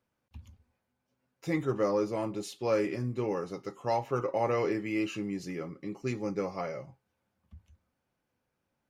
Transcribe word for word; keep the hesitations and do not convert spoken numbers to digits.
Tinkerbell is on display indoors at the Crawford Auto Aviation Museum in Cleveland, Ohio.